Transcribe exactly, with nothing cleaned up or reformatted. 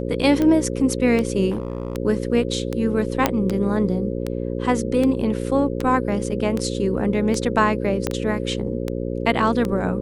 The infamous conspiracy with which you were threatened in London has been in full progress against you under Mister Bygrave's direction at Alderborough.